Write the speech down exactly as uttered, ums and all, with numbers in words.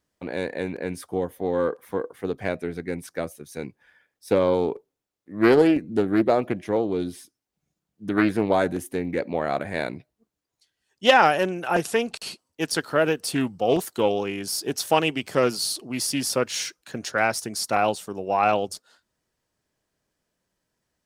and, and and score for for for the Panthers against Gustafsson. So really, the rebound control was the reason why this didn't get more out of hand. Yeah, and I think it's a credit to both goalies. It's funny because we see such contrasting styles for the Wild.